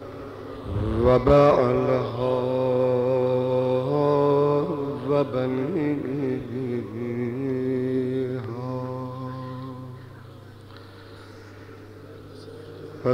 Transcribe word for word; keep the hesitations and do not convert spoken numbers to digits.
وبعلها وبنيها